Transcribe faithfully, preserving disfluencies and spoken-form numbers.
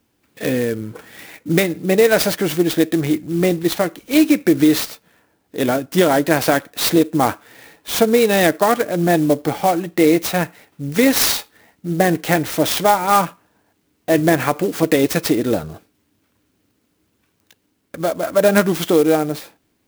Øhm, men, men ellers så skal du selvfølgelig slette dem helt. Men hvis folk ikke bevidst eller direkte har sagt, slet mig, så mener jeg godt, at man må beholde data, hvis man kan forsvare, at man har brug for data til et eller andet. Hvordan har du forstået det, Anders?